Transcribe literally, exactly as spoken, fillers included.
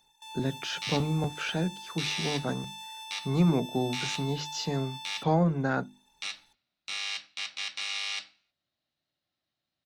"Lecz pomimo wszelkich usiłowań nie mógł wznieść się ponad..."